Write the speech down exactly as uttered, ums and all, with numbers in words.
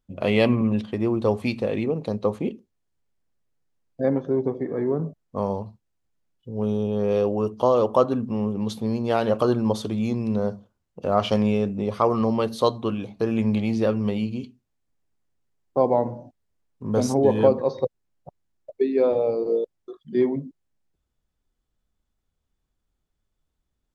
ايام الخديوي توفيق تقريبا، كان توفيق. أيام خليل توفيق، أيوة. اه. و- وقا- وقاد المسلمين، يعني قاد المصريين آه، عشان ي- يحاولوا ان هم يتصدوا للاحتلال الانجليزي قبل ما يجي. طبعا كان بس هو قائد أصلا الشعبية الخديوي.